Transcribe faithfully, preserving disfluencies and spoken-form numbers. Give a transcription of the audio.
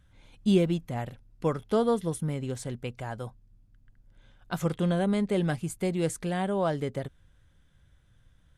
y evitar por todos los medios el pecado. Afortunadamente el magisterio es claro al determinar